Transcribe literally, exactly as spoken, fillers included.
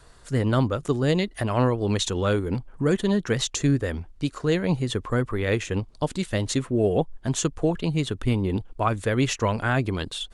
For their number, the learned and Honourable Mister Logan wrote an address to them, declaring his appropriation of defensive war and supporting his opinion by very strong arguments,